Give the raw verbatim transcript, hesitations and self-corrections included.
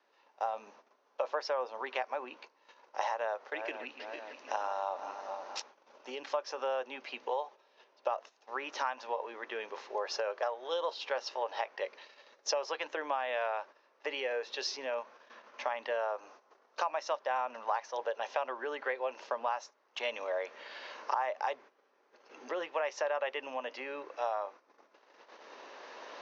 Um, but first I was going to recap my week. I had a pretty good week. Um, the influx of the new people is about three times what we were doing before, so it got a little stressful and hectic. So I was looking through my uh, videos, just, you know, trying to um, calm myself down and relax a little bit, and I found a really great one from last January. I, I really, what I set out I didn't want to do, uh,